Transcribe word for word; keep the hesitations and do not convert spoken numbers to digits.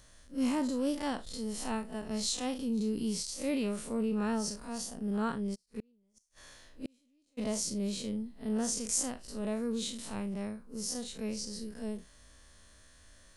We had to wake up to the fact that by striking due east thirty or forty miles across that monotonous greenness, we should reach our destination, and must accept whatever we should find there with such grace as we could.